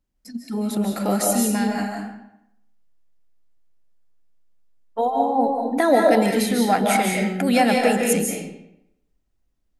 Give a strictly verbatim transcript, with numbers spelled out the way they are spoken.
读什么科系吗？哦，但我跟你就是完全不一样的背景。